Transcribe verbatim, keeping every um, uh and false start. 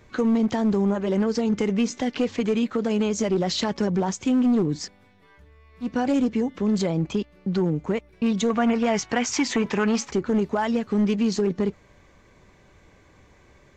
commentando una velenosa intervista che Federico Dainese ha rilasciato a Blasting News. I pareri più pungenti, dunque, il giovane li ha espressi sui tronisti con i quali ha condiviso il percorso